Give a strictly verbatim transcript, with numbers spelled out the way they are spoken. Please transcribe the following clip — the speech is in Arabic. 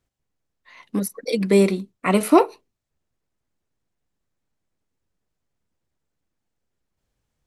مصطفى اجباري، عارفهم؟